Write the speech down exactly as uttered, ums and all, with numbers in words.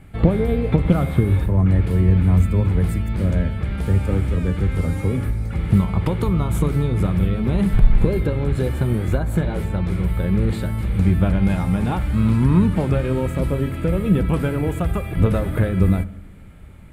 Po jej pokračuj. Podľa mňa je to jedna z dvoch vecí, ktoré tejto robia tejto rokovi. No a potom následne ju zavrieme, kvôli tomu, že som ju zase raz zabudol premiešať. Vyvarené ramena. Mmm, podarilo sa to Viktorovi, nepodarilo sa to. Dodávka je do na...